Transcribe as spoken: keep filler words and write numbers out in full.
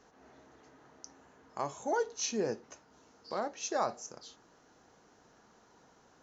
а хочет пообщаться